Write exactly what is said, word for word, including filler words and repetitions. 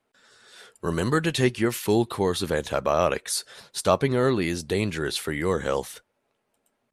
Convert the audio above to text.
Remember to take your full course of antibiotics. Stopping early is dangerous for your health.